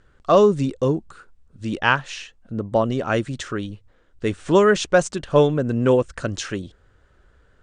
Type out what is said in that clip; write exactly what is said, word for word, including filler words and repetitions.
Oh, the oak, the ash, and the bonny ivy tree, they flourish best at home in the north country.